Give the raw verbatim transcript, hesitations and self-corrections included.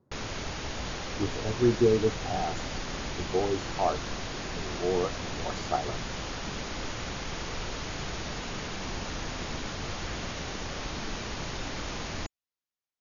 With every day that passed, the boy's heart became more and more silent.